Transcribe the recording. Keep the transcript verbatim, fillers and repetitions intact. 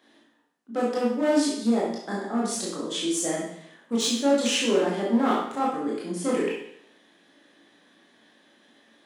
But there was yet an obstacle, she said, which she felt assured I had not properly considered.